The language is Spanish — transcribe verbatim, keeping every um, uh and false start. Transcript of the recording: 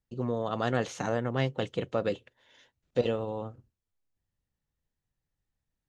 como a mano alzada nomás en cualquier papel. Pero